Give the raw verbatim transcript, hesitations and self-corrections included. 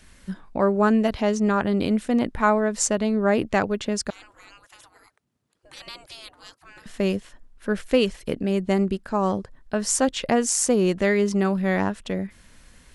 or one that has not an infinite power of setting right that which has gone wrong with his work, then indeed welcome the faith, for faith it may then be called, of such as say there is no hereafter.